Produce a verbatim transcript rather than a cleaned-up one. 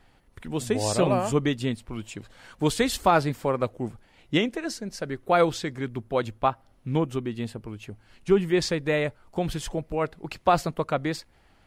Porque vocês Bora são lá. desobedientes produtivos. Vocês fazem fora da curva. E é interessante saber qual é o segredo do Podpah no Desobediência Produtiva. De onde veio essa ideia, como você se comporta, o que passa na tua cabeça.